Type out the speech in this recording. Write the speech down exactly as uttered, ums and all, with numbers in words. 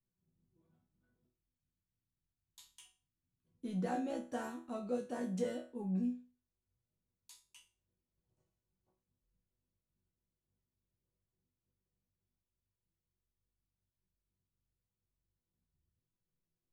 Ìdá mẹ́ta ọgọ́ta jẹ́ ogún.